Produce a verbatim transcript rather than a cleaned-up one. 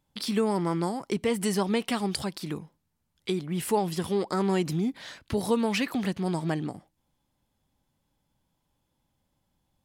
kilos en un an et pèse désormais quarante-trois kilos. Et il lui faut environ un an et demi pour remanger complètement normalement.